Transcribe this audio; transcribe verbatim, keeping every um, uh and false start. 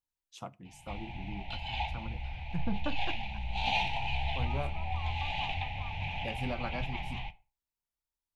ช็อตหรือสตอรี่หรือวิวช่างมันเถอะคนก็แต่คือหลักๆก็คือคิด